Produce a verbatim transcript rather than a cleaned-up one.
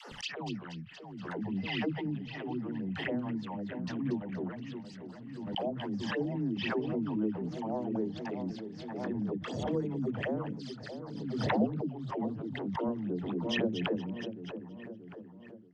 Children, children, shaping children, parents, and tutoring directions, often sending children to live in faraway states, and deploying the parents. Multiple sources confirm this with Chechen.